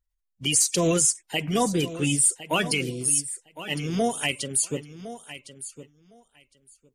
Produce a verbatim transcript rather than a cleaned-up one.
These stores had no bakeries or delis, and more items were